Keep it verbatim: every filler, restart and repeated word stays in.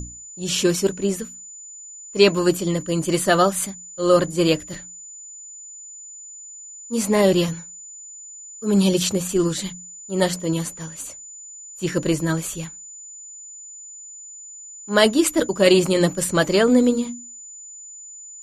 Еще сюрпризов?» — требовательно поинтересовался лорд-директор. «Не знаю, Риан. У меня лично сил уже ни на что не осталось», — тихо призналась я. Магистр укоризненно посмотрел на меня